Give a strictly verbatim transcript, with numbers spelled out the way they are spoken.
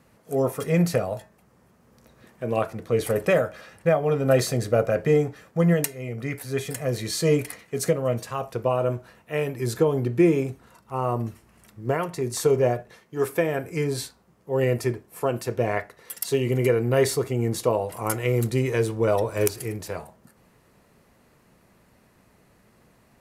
or for Intel, and lock into place right there. Now, one of the nice things about that being, when you're in the A M D position, as you see, it's going to run top to bottom and is going to be um, mounted so that your fan is oriented front to back. So you're going to get a nice looking install on A M D as well as Intel.